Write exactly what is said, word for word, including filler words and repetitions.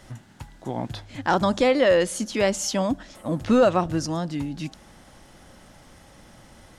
courante. Alors, dans quelle situation on peut avoir besoin du, du